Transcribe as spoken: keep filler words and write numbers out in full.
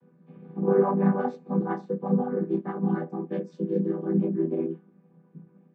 Roland Garros prendra cependant le départ dans la tempête sous les deux René Bedel.